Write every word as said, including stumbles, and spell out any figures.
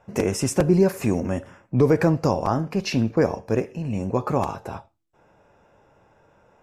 Si stabilì a Fiume, dove cantò anche cinque opere in lingua croata.